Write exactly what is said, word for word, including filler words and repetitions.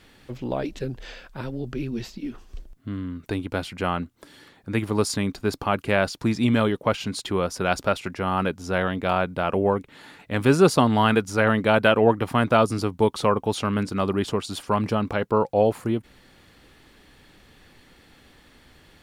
of light, and I will be with you. Hmm. Thank you, Pastor John. And thank you for listening to this podcast. Please email your questions to us at ask pastor john at desiring god dot org. And visit us online at desiring god dot org to find thousands of books, articles, sermons, and other resources from John Piper, all free of